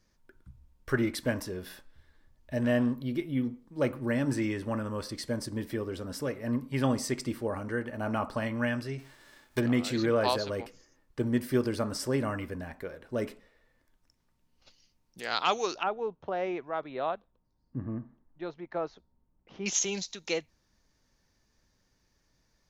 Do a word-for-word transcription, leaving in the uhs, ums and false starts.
pretty expensive. And then you get you like Ramsey is one of the most expensive midfielders on the slate, and he's only sixty-four hundred. And I'm not playing Ramsey, but it no, makes you realize impossible. that like the midfielders on the slate aren't even that good. Like, yeah, I will I will play Rabiot mm-hmm. just because he seems to get